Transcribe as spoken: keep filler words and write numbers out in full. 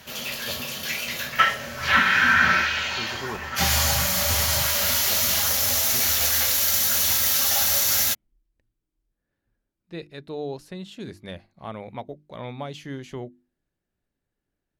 で、えっと、先週ですね、あの、まあ、こあの毎週紹